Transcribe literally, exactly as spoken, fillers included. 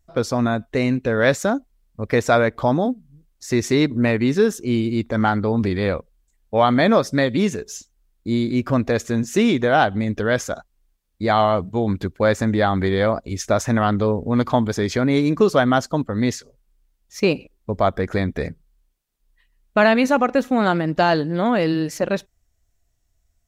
persona te interesa o que sabe cómo, sí, sí, me avisas y, y te mando un video. O al menos me avisas y, y contesten, sí, de verdad, me interesa. Y ahora, boom, tú puedes enviar un video y estás generando una conversación e incluso hay más compromiso. Sí. Por parte del cliente. Para mí esa parte es fundamental, ¿no? El ser